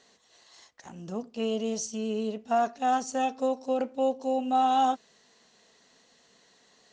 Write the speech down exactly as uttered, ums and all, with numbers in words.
Cando queres ir pa casa co corpo coma